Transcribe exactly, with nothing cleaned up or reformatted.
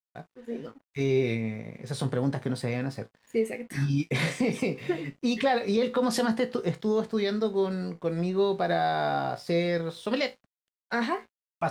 Sí, no. Eh, esas son preguntas que no se deben hacer. Sí, exacto. Y, y claro, y él, ¿cómo se llama? Este? Estu- estuvo estudiando con, conmigo para ser sommelier. Ajá.